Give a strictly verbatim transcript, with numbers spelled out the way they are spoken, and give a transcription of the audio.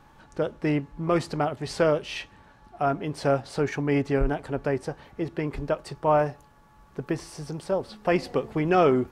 that the most amount of research um, into social media and that kind of data is being conducted by the businesses themselves. Facebook, we know